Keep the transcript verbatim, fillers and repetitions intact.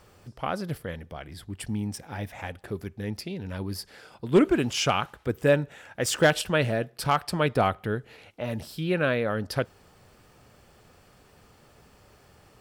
positive for antibodies, which means I've had COVID nineteen. And I was a little bit in shock, but then I scratched my head, talked to my doctor, and he and I are in touch.